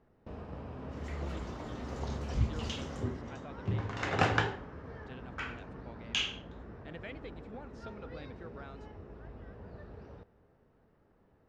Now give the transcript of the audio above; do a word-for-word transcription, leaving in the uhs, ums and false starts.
thought that they did enough to win that football game. And if anything, if you want someone to blame, if you're Browns,